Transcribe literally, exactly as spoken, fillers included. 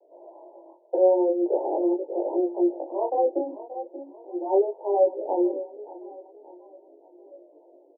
Und ja, dann habe ich halt angefangen zu arbeiten. Und weil es halt ähm,